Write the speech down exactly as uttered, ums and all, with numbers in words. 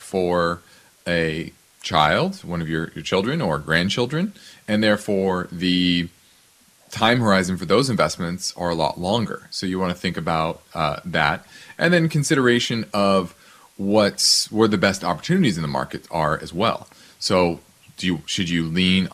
for a child, one of your, your children or grandchildren, and therefore the time horizon for those investments are a lot longer. So you want to think about uh, that. And then consideration of what's where the best opportunities in the market are as well. So do you, should you lean